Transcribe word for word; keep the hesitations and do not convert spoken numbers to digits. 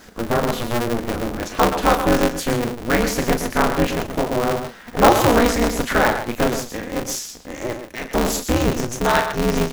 regardless of whether you're the other ways. How tough is it to race against the competition of Port Royal and also race against the track? Because it's at those speeds, it's not easy